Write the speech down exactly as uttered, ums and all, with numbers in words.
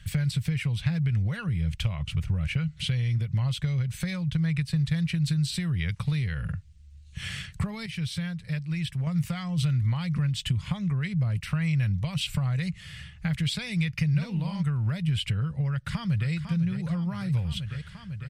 Defense officials had been wary of talks with Russia, saying that Moscow had failed to make its intentions in Syria clear. Croatia sent at least one thousand migrants to Hungary by train and bus Friday after saying it can no longer register or accommodate the new arrivals.